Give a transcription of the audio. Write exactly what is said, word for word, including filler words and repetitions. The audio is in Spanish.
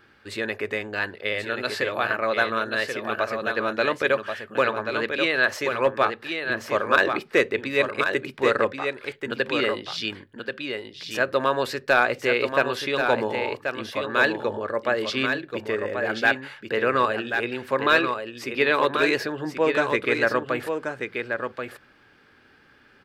posiciones que tengan, eh, no, no se lo van a rebotar, no van a decir no pases con este pantalón, pero bueno, cuando te piden así ropa informal, ¿viste? Te piden este tipo de ropa, no te piden jean, no te piden jean. Ya tomamos esta este esta noción como informal, como ropa de jean, ¿viste? De andar, pero no, el el informal, si quieren otro día hacemos un podcast de qué es la ropa informal, de qué es la ropa informal.